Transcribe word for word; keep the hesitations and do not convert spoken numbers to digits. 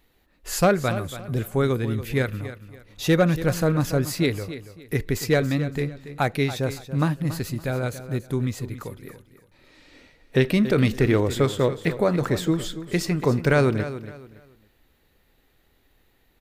Sálvanos del fuego del infierno. Lleva nuestras almas al cielo, especialmente aquellas más necesitadas de tu misericordia. El quinto misterio gozoso es cuando Jesús es encontrado en el